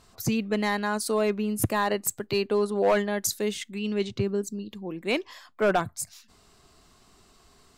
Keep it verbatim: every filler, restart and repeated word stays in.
seed, banana, soybeans, carrots, potatoes, walnuts, fish, green vegetables, meat, whole grain products.